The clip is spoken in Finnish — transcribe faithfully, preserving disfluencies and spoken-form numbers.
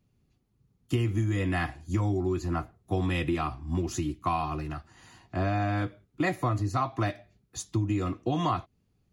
kevyenä, jouluisena komedia-musikaalina. Öö, leffa on siis Apple Studion oma